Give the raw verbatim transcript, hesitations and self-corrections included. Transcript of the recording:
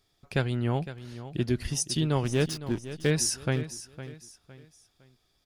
Carignan et de Christine Henriette de Hesse-Rheinfeld.